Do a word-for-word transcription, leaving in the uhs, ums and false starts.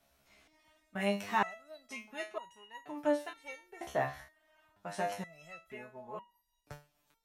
Mae car yn digwydd bod rhywle o gwmpas fan hyn bellach. Os allwn ni helpu o gwbl.